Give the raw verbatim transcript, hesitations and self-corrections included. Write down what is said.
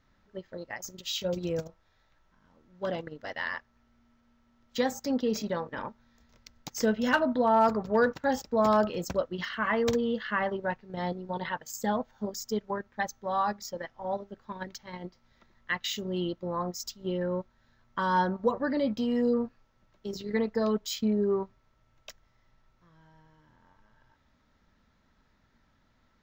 for you guys and just show you uh, what I mean by that, just in case you don't know. So if you have a blog, a WordPress blog is what we highly, highly recommend. You want to have a self-hosted WordPress blog so that all of the content actually belongs to you. Um, what we're going to do is you're going to go to, uh,